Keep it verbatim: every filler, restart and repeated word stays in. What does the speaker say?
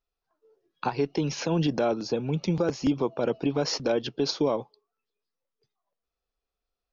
A retenção de dados é muito invasiva para a privacidade pessoal.